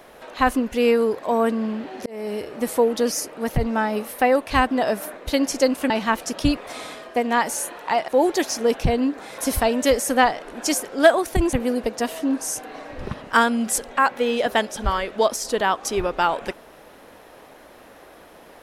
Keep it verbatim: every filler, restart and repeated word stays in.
Having Braille on the, the folders within my file cabinet of printed information I have to keep, then that's a folder to look in to find it. So that just little things are a really big difference. And at the event tonight, what stood out to you about the